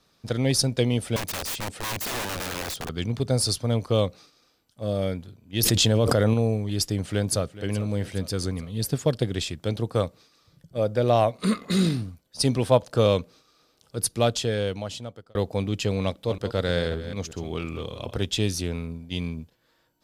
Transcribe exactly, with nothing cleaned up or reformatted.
dintre noi suntem influențați și influențăm la o măsură. Deci nu putem să spunem că uh, este cineva care nu este influențat. Pe mine nu mă influențează nimeni. Este foarte greșit, pentru că uh, de la simplu fapt că îți place mașina pe care o conduce un actor pe care, nu știu, îl apreciezi în, din